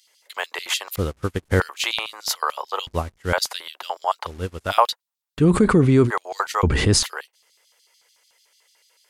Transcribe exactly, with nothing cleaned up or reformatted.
recommendation for the perfect pair of jeans or a little black dress that you don't want to live without, do a quick review of your wardrobe history.